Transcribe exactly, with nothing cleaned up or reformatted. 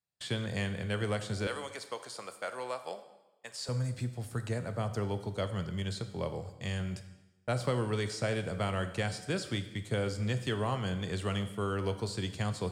and, and every election is that everyone gets focused on the federal level, and so many people forget about their local government, the municipal level. And that's why we're really excited about our guest this week, because Nithya Raman is running for local city council